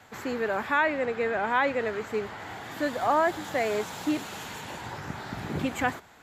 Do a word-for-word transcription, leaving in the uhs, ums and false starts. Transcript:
receive it, or how you're going to give it, or how you're going to receive it. So all to say is keep keep trusting.